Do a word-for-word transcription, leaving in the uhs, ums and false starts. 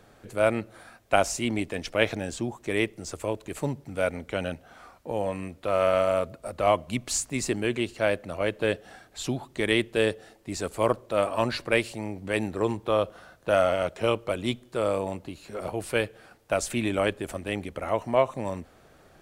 werden, dass sie mit entsprechenden Suchgeräten sofort gefunden werden können. Und äh, da gibt es diese Möglichkeiten heute, Suchgeräte, die sofort äh, ansprechen, wenn drunter der Körper liegt. Äh, und ich hoffe, dass viele Leute von dem Gebrauch machen. Und